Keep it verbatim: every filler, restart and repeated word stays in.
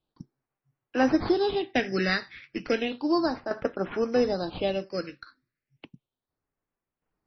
La sección es rectangular y con el cubo bastante profundo y demasiado cónico.